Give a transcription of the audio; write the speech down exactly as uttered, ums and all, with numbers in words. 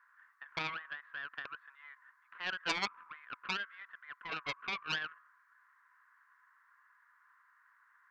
And finally, they say, okay, listen, you, you can adopt. We approve you to be a part of our program.